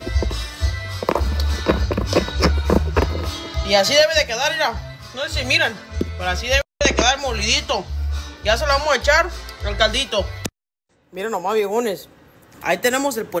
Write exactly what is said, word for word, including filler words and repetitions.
Y así debe de quedar, mira. No sé si miran, pero así debe de quedar molidito. Ya se lo vamos a echar al caldito. Miren nomás, viejones. Ahí tenemos el puerco.